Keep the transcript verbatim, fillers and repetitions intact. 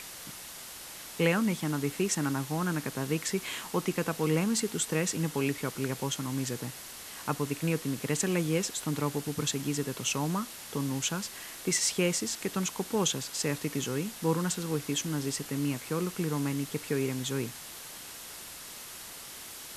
Πλέον έχει αναδυθεί σε έναν αγώνα να καταδείξει ότι η καταπολέμηση του στρες είναι πολύ πιο απλή από όσο νομίζετε. Αποδεικνύει ότι μικρές αλλαγές στον τρόπο που προσεγγίζετε το σώμα, το νου σας, τις σχέσεις και τον σκοπό σας σε αυτή τη ζωή μπορούν να σας βοηθήσουν να ζήσετε μια πιο ολοκληρωμένη και πιο ήρεμη ζωή.